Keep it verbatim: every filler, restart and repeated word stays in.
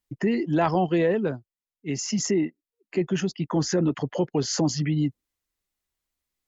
la rend réelle. Et si c'est quelque chose qui concerne notre propre sensibilité,